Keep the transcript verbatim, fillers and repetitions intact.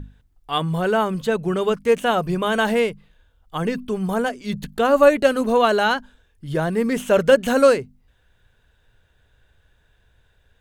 आम्हाला आमच्या गुणवत्तेचा अभिमान आहे आणि तुम्हाला इतका वाईट अनुभव आला याने मी सर्दच झालोय.